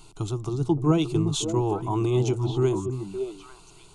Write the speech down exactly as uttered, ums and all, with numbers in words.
because of the little break in the straw on the edge of the brim.